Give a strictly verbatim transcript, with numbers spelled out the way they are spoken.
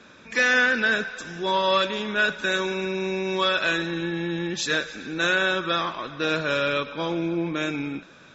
كانت ظالمة وأنشأنا بعدها قوما